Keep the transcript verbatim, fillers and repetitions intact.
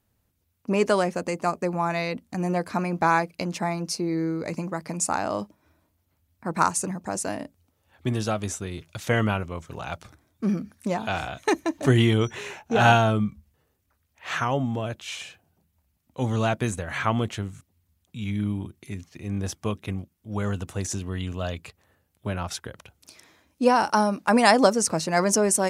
made the life that they thought they wanted, and then they're coming back and trying to, I think, reconcile her past and her present. I mean, there's obviously a fair amount of overlap. Mm-hmm. Yeah. uh, for you. Yeah. Um, how much overlap is there? How much of you is in this book, and where are the places where you like went off script? Yeah. Um, I mean, I love this question. Everyone's always like,